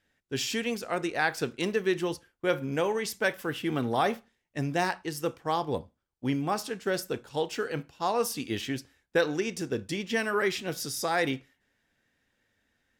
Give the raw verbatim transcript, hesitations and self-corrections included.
The shootings are the acts of individuals who have no respect for human life, and that is the problem. We must address the culture and policy issues that lead to the degeneration of society